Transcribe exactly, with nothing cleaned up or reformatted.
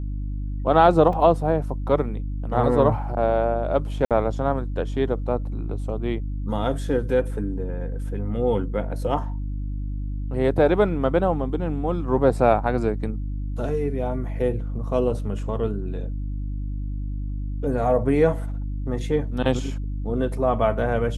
وانا عايز اروح، اه صحيح فكرني، انا عايز اه. اروح آه، ابشر علشان اعمل التأشيرة بتاعت السعودية. ما ابشر ديت في ال- في المول بقى، صح؟ هي تقريبا ما بينها وما بين المول ربع ساعة حاجة زي كده. طيب يا عم، حلو، نخلص مشوار ال- العربية. ماشي. ماشي. ونطلع بعدها يا باشا.